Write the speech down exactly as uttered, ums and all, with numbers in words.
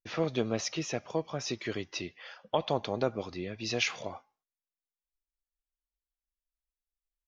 Il s'efforce de masquer sa propre insécurité en tentant d'aborder un visage froid.